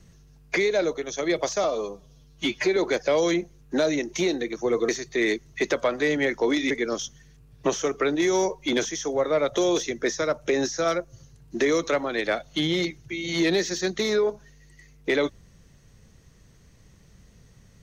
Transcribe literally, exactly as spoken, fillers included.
qué era lo que nos había pasado. Y creo que hasta hoy nadie entiende qué fue lo que es este esta pandemia, el COVID, que nos, nos sorprendió y nos hizo guardar a todos y empezar a pensar de otra manera. Y, y en ese sentido, el